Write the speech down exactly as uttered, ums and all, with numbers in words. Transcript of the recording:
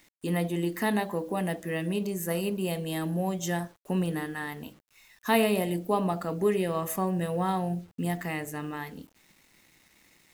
Inajulikana kwa kuwa na piramidi zaidi ya mia moja kumi na nane. Haya yalikuwa makaburi ya wafalme wao miaka ya zamani.